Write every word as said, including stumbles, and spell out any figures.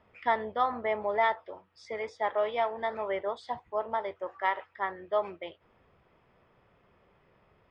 Candombe mulato: se desarrolla una novedosa forma de tocar candombe.